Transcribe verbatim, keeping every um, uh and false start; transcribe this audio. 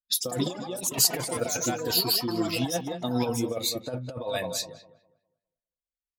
Història és catedràtic de Sociologia en la Universitat de València.